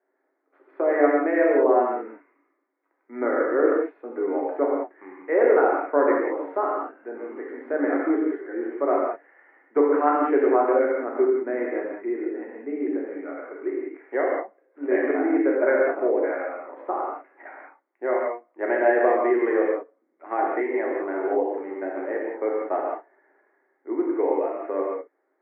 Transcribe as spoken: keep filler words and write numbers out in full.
säga mellan Murders, som du också, mm. eller Prodigal Son, den liksom semi-akustiska, just för att då kanske du hade öppnat upp med den till en lite nyare publik. Ja. Liksom lite berätta på det någonstans. Ja. Ja, jag menar jag var villig att ha en singel som en låt som inte är med på första utgåvan, så